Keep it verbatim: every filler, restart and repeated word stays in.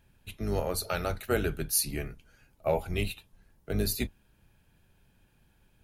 nicht nur aus einer Quelle beziehen, auch nicht, wenn es die